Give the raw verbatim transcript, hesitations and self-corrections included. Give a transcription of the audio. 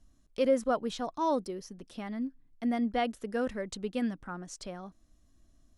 "It is what we shall all do," said the canon, and then begged the goatherd to begin the promised tale.